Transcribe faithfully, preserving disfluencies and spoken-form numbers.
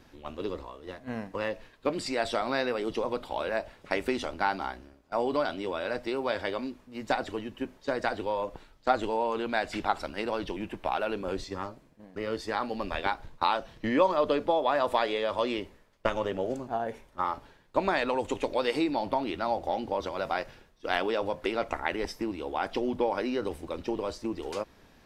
揾到呢個台嘅啫。嗯、OK， 咁事實上咧，你話要做一個台咧係非常艱難嘅。有好多人以為咧，屌喂係咁，你揸住個 YouTube， 即係揸住個揸住個啲咩自拍神器都可以做 YouTuber 啦。你咪去試下，嗯、你去試下冇問題㗎嚇。如果有對波或者有塊嘢嘅可以，但係我哋冇啊嘛。係啊，咁係陸陸續續，我哋希望當然啦，我講過上個禮拜誒會有個比較大啲嘅 studio，或者租多喺呢一度附近租多個 studio 啦。